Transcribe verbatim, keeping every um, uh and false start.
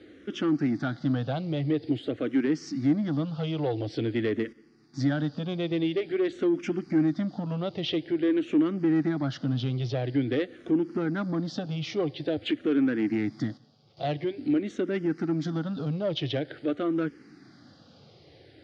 Çantayı takdim eden Mehmet Mustafa Güres, yeni yılın hayırlı olmasını diledi. Ziyaretleri nedeniyle Güres Tavukçuluk Yönetim Kurulu'na teşekkürlerini sunan Belediye Başkanı Cengiz Ergün de konuklarına Manisa Değişiyor kitapçıklarından hediye etti. Ergün, Manisa'da yatırımcıların önünü açacak vatandaş